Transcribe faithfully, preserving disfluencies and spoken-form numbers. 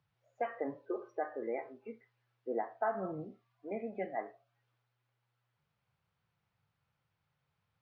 Certaines sources l'appelèrent duc de la Pannonie méridionale.